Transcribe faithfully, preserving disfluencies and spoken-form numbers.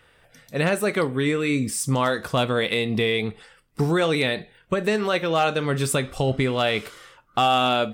And it has like a really smart, clever ending. Brilliant. But then like a lot of them are just like pulpy, like, uh,